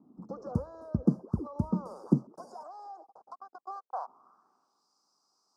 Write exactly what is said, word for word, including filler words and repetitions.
Put your hand on the line. Put your hand on the line.